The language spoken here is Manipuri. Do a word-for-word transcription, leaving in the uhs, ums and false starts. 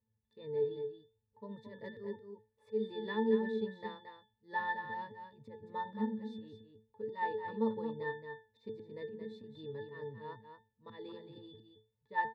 ꯈꯦꯟꯅꯔꯤ ꯈꯣꯡꯆꯠ ꯑꯗꯨ ꯁꯤꯜꯂꯤ ꯂꯥꯡꯂꯤꯕꯁꯤꯡꯅ ꯂꯥꯟꯗ ꯏꯖꯠ ꯃꯥꯡꯍꯟꯕꯁꯤ ꯈꯨꯠꯂꯥꯏ ꯑꯃ ꯑꯣꯏꯅ ꯁꯤꯖꯤꯟꯅꯔꯤꯕꯁꯤꯒꯤ ꯃꯇꯥꯡꯗ ꯃꯥꯂꯦꯝꯒꯤ ꯖꯥꯇꯤ